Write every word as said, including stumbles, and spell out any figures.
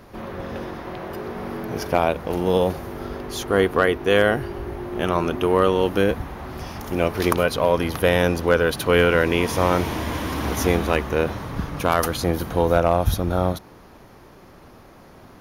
It's got a little scrape right there and on the door a little bit. You know, pretty much all these vans, whether it's Toyota or Nissan, it seems like the driver seems to pull that off somehow.